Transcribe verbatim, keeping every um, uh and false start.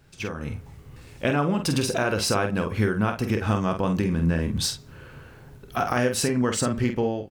journey. And I want to just add a side note here, not to get hung up on demon names. I have seen where some people